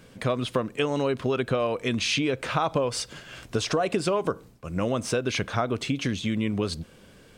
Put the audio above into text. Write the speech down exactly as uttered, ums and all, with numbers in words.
comes from Illinois Politico in Shia Kapos. The strike is over, but no one said the Chicago Teachers Union was